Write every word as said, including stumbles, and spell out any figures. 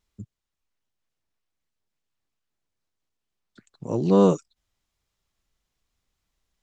Valla